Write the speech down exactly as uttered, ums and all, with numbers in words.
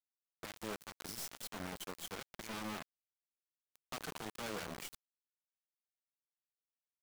kızı sıçramaya çalışarak kucağına arka koltuğa gelmişti.